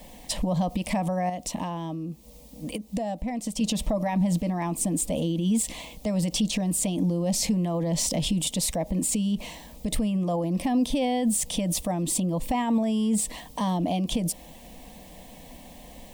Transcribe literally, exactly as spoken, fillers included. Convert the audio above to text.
will help you cover it. Um, it the Parents as Teachers program has been around since the eighties. There was a teacher in Saint Louis who noticed a huge discrepancy between low-income kids, kids from single families, um, and kids